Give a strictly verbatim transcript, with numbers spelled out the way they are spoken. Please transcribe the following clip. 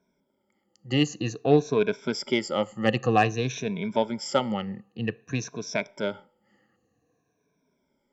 This is also the first case of radicalization involving someone in the preschool sector.